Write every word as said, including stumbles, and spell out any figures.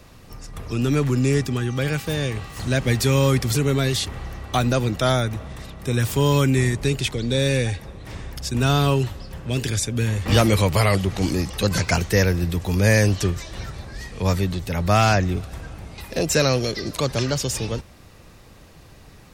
O nome é bonito, mas o bairro é feio. Lá para as oito, você não vai mais andar à vontade. Telefone, tem que esconder, senão vão te receber. Já me roubaram toda a carteira de documento, o aviso do trabalho. Eu não sei, não, conta, me dá só cinquenta.